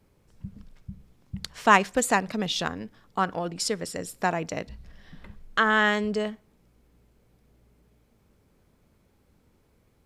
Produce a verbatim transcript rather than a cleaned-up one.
five percent commission on all these services that I did. And